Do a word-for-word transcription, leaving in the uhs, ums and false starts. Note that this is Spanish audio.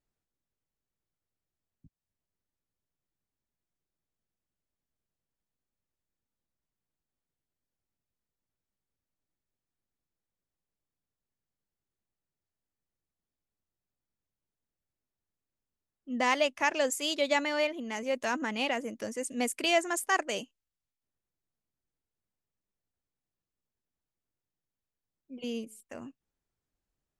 Dale, Carlos, sí, yo ya me voy al gimnasio de todas maneras, entonces me escribes más tarde. Listo.